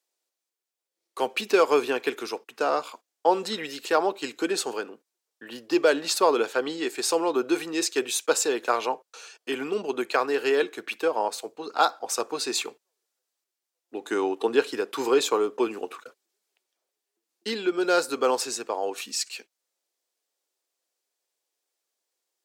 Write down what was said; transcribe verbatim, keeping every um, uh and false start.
Quand Peter revient quelques jours plus tard, Andy lui dit clairement qu'il connaît son vrai nom, lui déballe l'histoire de la famille et fait semblant de deviner ce qui a dû se passer avec l'argent et le nombre de carnets réels que Peter a en, son po- a en sa possession. Donc euh, autant dire qu'il a tout vrai sur le pognon en tout cas. Il le menace de balancer ses parents au fisc.